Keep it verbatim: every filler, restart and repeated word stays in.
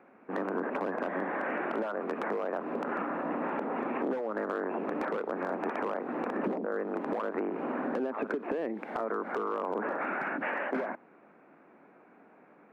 Nemesis twenty-seven. I'm not in Detroit. I'm, no one ever is in Detroit when they're in Detroit. They're in one of the... And that's a good thing. Outer boroughs. Yeah.